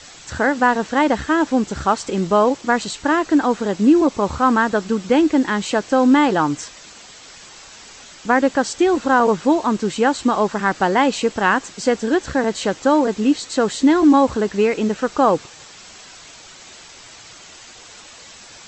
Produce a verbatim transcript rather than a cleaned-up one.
waren vrijdagavond te gast in Bo, waar ze spraken over het nieuwe programma dat doet denken aan Château Meiland. Waar de kasteelvrouwen vol enthousiasme over haar paleisje praat, zet Rutger het château het liefst zo snel mogelijk weer in de verkoop.